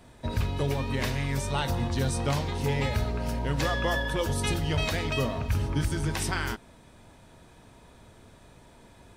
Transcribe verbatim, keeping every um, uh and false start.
Throw up your hands like you just don't care, and rub up close to your neighbor. This is a time.